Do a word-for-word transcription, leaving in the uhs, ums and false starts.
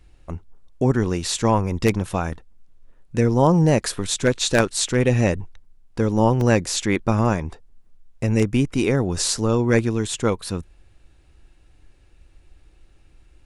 orderly, strong, and dignified. Their long necks were stretched out straight ahead, their long legs straight behind, and they beat the air with slow, regular strokes of